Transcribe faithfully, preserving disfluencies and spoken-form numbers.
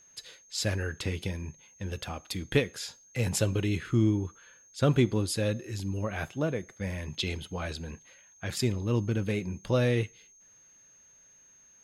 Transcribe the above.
center taken in the top two picks, and somebody who some people have said is more athletic than James Wiseman. I've seen a little bit of Ayton play.